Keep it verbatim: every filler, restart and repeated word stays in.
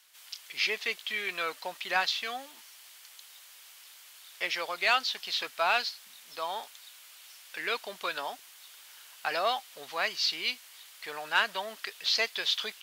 J'effectue une compilation et je regarde ce qui se passe dans le component. Alors, on voit ici que l'on a donc cette structure